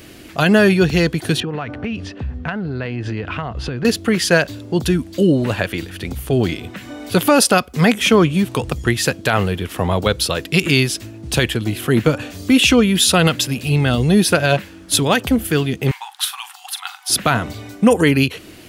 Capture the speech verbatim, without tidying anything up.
I know you're here because you're like Pete and lazy at heart, so this preset will do all the heavy lifting for you. So first up, make sure you've got the preset downloaded from our website. It is totally free, but be sure you sign up to the email newsletter so I can fill your inbox full of automated spam. Not really,